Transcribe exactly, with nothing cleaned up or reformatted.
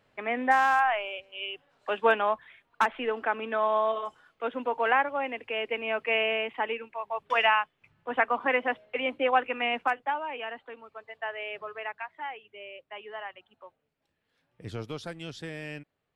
tremenda, eh, pues bueno, ha sido un camino pues un poco largo en el que he tenido que salir un poco fuera pues a coger esa experiencia igual que me faltaba y ahora estoy muy contenta de volver a casa y de, de ayudar al equipo. Esos dos años en